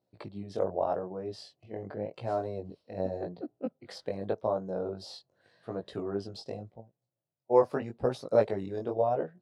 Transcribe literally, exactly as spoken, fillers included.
we could use our waterways here in Grant County and, and expand upon those from a tourism standpoint? Or for you personally, like, are you into water?